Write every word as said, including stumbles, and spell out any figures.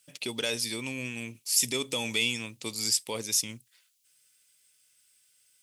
Porque o Brasil não, não se deu tão bem em todos os esportes assim.